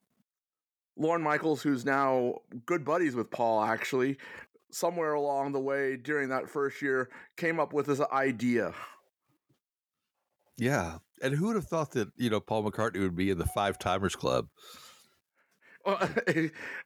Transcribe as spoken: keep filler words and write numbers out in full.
Lorne Michaels, who's now good buddies with Paul, actually, somewhere along the way during that first year, came up with this idea. Yeah. And who would have thought that, you know, Paul McCartney would be in the Five Timers Club? Well,